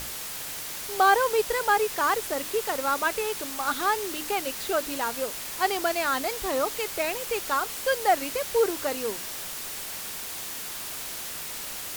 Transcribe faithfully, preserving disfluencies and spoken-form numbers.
મારો મિત્ર મારી કાર સરખી કરવા માટે એક મહાન મિકેનિક શોધી લાવ્યો અને મને આનંદ થયો કે તેણે તે કામ સુંદર રીતે પૂરું કર્યું.